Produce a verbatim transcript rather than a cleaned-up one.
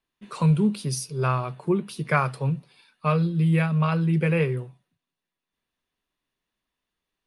kondukis la kulpigaton al lia malliberejo.